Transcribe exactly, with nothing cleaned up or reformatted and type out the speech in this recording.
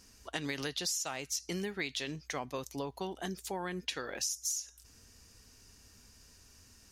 and religious sites in the region draw both local and foreign tourists.